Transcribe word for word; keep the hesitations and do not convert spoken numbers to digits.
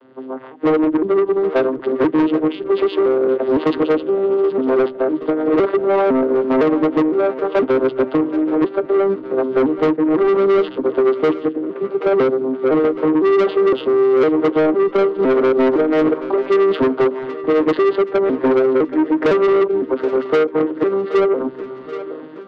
Exactamente